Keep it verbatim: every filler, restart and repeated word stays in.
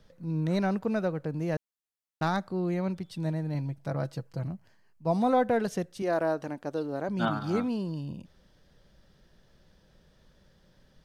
నేను అనుకున్నది ఒకటి ఉంది, నాకు ఏమనిపించింది అనేది నేను మీకు తర్వాత చెప్తాను. బొమ్మలాటాళ్ళ సెర్చి ఆరాధన కథ ద్వారా మీరు ఏమి